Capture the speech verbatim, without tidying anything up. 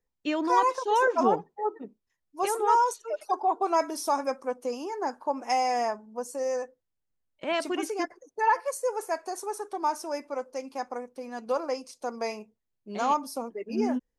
eu não Caraca, absorvo. Você, eu não nossa, absorvo. Seu corpo não absorve a proteína? Como, é, você... É, tipo por assim, isso que... será que se você, até se você tomasse o whey protein, que é a proteína do leite também, não é, absorveria?